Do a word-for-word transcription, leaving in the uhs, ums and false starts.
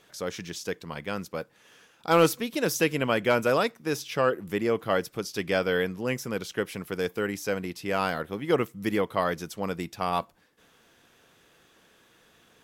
So I should just stick to my guns. But I don't know, speaking of sticking to my guns, I like this chart Video Cards puts together, and links in the description for their thirty seventy Ti article. If you go to Video Cards, it's one of the top